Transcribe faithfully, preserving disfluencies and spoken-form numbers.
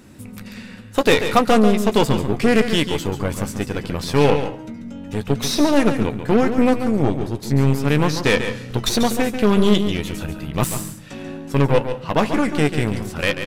さて、簡単に佐藤さんのご経歴ご紹介させていただきましょう。え徳島大学の教育学部をご卒業されまして、徳島生協に入所されています。その後、幅広い経験をされ、